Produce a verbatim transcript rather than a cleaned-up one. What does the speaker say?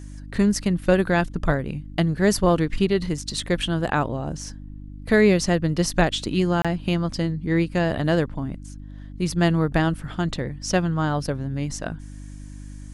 Coonskin photographed the party, and Griswold repeated his description of the outlaws. Couriers had been dispatched to Ely, Hamilton, Eureka, and other points. These men were bound for Hunter, seven miles over the mesa.